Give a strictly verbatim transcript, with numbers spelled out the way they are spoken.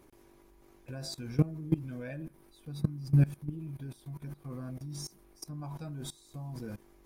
Place Jean-Louis Noël, soixante-dix-neuf mille deux cent quatre-vingt-dix Saint-Martin-de-Sanzay